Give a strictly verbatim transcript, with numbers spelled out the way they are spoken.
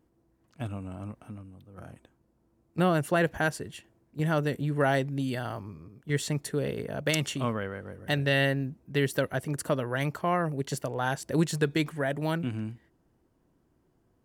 I don't know. I don't, I don't know the ride. No, in Flight of Passage. You know how that you ride the um you're synced to a, a Banshee. Oh right, right, right, right. And then there's the I think it's called the Rancor, which is the last, which is the big red one. Mm-hmm.